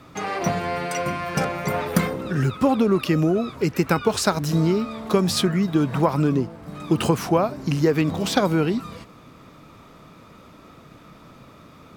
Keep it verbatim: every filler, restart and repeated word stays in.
Le port de Locquémau était un port sardinier comme celui de Douarnenez. Autrefois, il y avait une conserverie